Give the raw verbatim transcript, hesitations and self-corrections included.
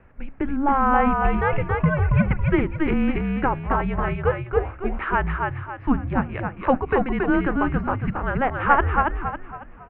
ไม่เป็นไรปีหน้าจะต้องยี่สิบสี่ปีกลับมายังไงก็ยังทันส่วนใหญ่เขาก็เป็นเมเนเจอร์กันมาจนสามสิบทั้งนั้นแหละทันทัน